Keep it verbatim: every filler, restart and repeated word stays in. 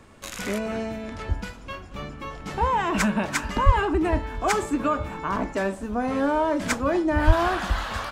네. 아, 아, benar. Oh, sugoi. Ah, jangan sembahyang. Sugoi na.